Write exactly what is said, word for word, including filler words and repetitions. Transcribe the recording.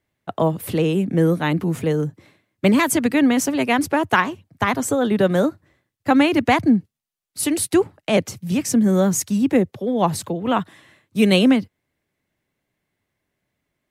og flage med regnbueflaget. Men her til at begynde med, så vil jeg gerne spørge dig, dig der sidder og lytter med. Kom med i debatten. Synes du, at virksomheder, skibe, broer, skoler, you name it,